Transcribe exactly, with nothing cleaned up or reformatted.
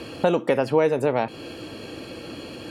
สรุปแกจะช่วยฉันใช่ไหม